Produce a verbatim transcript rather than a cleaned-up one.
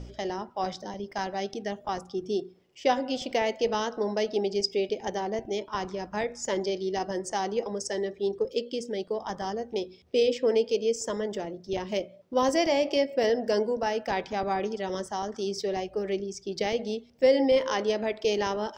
खिलाफ फौजदारी कार्रवाई की दरख्वास्त की थी। शाह की शिकायत के बाद मुंबई की मजिस्ट्रेट अदालत ने आलिया भट्ट, संजय लीला भंसाली और मुसन्निफीन को इक्कीस मई को अदालत में पेश होने के लिए समन जारी किया है। वाज़ेह रहे कि फिल्म गंगूबाई काठियावाड़ी रवां साल तीस जुलाई को रिलीज की जाएगी। फिल्म में आलिया भट्ट के अलावा